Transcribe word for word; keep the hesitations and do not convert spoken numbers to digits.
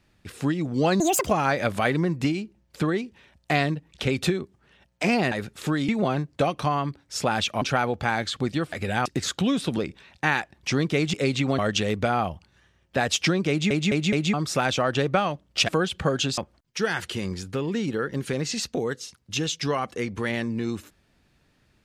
Free one-year supply of vitamin D three and K two. And free one dot com slash travel packs with your check it out exclusively at Drink A G one R J Bell. That's Drink A G one slash R J Bell. Check first purchase. DraftKings, the leader in fantasy sports, just dropped a brand new